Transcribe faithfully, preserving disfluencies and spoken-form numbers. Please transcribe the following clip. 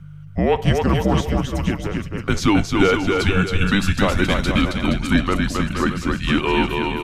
Milwaukee's gonna force forces to get that. And so, that's, that's, that's, you're basically tying it into the state medical state, right? The idea of